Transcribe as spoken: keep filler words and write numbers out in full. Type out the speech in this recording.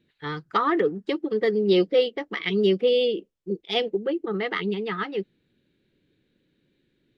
à, có được chút thông tin. Nhiều khi các bạn, nhiều khi em cũng biết mà, mấy bạn nhỏ nhỏ nhiều